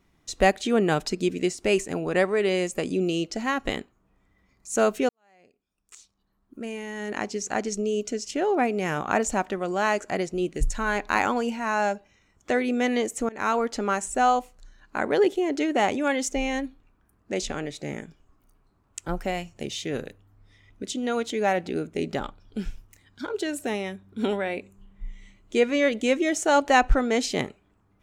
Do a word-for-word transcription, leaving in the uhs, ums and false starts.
respect you enough to give you this space and whatever it is that you need to happen. So if you're like, man, I just, I just need to chill right now. I just have to relax. I just need this time. I only have thirty minutes to an hour to myself. I really can't do that. You understand? They should understand. Okay, they should. But you know what you got to do if they don't. I'm just saying, all right. Give your give yourself that permission.